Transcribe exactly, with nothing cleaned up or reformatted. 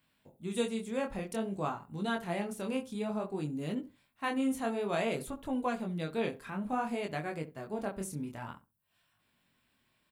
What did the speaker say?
뉴저지주의 발전과 문화 다양성에 기여하고 있는 한인 사회와의 소통과 협력을 강화해 나가겠다고 답했습니다.